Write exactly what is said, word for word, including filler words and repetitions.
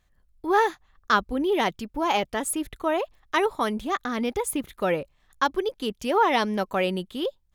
ৱাহ! আপুনি ৰাতিপুৱা এটা শ্বিফ্ট কৰে আৰু সন্ধিয়া আন এটা শ্বিফ্ট কৰে! আপুনি কেতিয়াও আৰাম নকৰে নেকি?